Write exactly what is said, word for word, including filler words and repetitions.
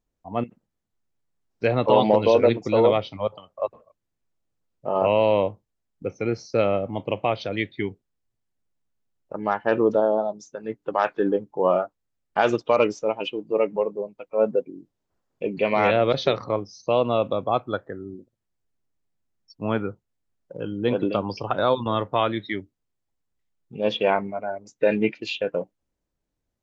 عملنا. بس احنا هو طبعا كنا الموضوع ده شغالين كلنا بقى متصور؟ عشان الوقت متأخر. اه. اه. بس لسه ما اترفعش على اليوتيوب. طب ما حلو ده، انا مستنيك تبعت لي اللينك وعايز اتفرج الصراحة، اشوف دورك برضو وانت قائد الجماعة يا باشا المسلمين. خلصانه، ببعت لك ال... اسمه ايه ده، اللينك بتاع اللينك. المسرحيه اول ما نرفعه على اليوتيوب. ماشي يا عم، انا مستنيك في الشات اهو.